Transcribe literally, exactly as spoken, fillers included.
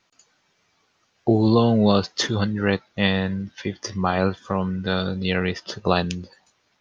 Oolong was two hundred and fifty miles from the nearest land.